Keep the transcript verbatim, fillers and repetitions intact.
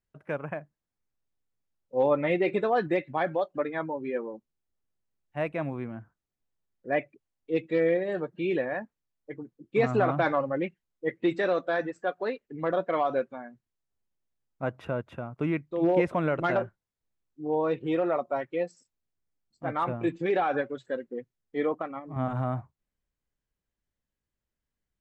बात कर रहा है। ओ नहीं देखी तो भाई देख भाई, बहुत बढ़िया मूवी है वो। है क्या मूवी में? लाइक एक वकील है, एक केस हाँ लड़ता हाँ। है नॉर्मली। एक टीचर होता है जिसका कोई मर्डर करवा देता है। अच्छा अच्छा, तो ये तो वो केस कौन लड़ता मर्डर, है? वो हीरो लड़ता है केस। उसका नाम अच्छा। पृथ्वीराज है कुछ करके, हीरो का नाम। हाँ हाँ।